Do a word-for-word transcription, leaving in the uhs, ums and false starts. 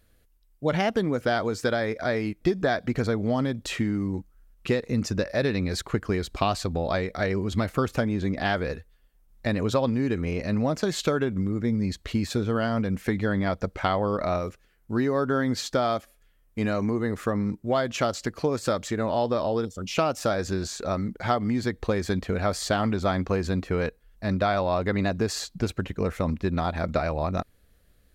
What happened with that was that I, I did that because I wanted to get into the editing as quickly as possible. I, I, it was my first time using Avid, and it was all new to me. And once I started moving these pieces around and figuring out the power of reordering stuff, you know, moving from wide shots to close-ups, you know, all the all the different shot sizes, um, how music plays into it, how sound design plays into it, and dialogue. I mean, at this this particular film did not have dialogue.